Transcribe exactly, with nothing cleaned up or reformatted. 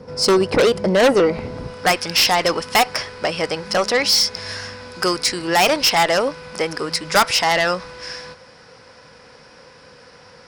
So we create another light and shadow effect by hitting filters, go to light and shadow, then go to drop shadow,